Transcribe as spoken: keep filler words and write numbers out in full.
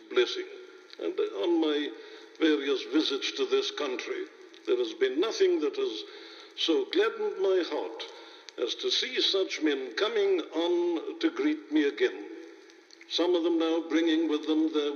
blessing. And on my various visits to this country, there has been nothing that has so gladdened my heart as to see such men coming on to greet me again, some of them now bringing with them their